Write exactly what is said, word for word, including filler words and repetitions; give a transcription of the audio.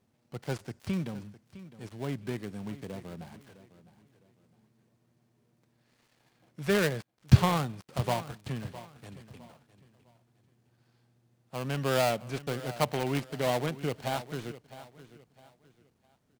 Because the kingdom is way bigger than we could ever imagine. There is tons of opportunity in the kingdom. I remember uh, just a, a couple of weeks ago, I went to a pastor's